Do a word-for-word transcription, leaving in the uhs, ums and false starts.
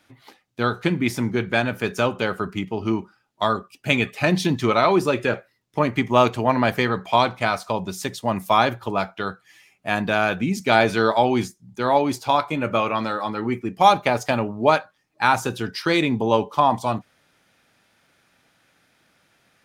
there can be some good benefits out there for people who are paying attention to it. I always like to point people out to one of my favorite podcasts called the six one five Collector. And uh, these guys are always, they're always talking about on their, on their weekly podcast, kind of what assets are trading below comps on